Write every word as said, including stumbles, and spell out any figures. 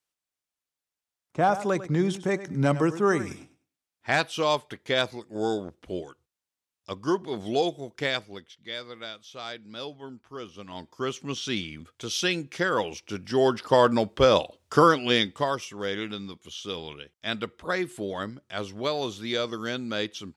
Catholic Newspick number three. Hats off to Catholic World Report. A group of local Catholics gathered outside Melbourne Prison on Christmas Eve to sing carols to George Cardinal Pell, currently incarcerated in the facility, and to pray for him as well as the other inmates and